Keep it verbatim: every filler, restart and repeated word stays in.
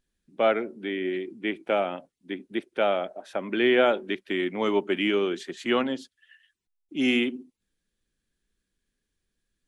de, de, esta, de, de esta asamblea, de este nuevo periodo de sesiones. Y